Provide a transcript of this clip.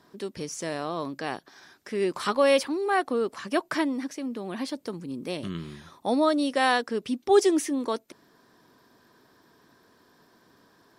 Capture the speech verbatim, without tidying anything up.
도 뵀어요. 그러니까 그 과거에 정말 그 과격한 학생운동을 하셨던 분인데 음. 어머니가 그 빚보증 쓴 것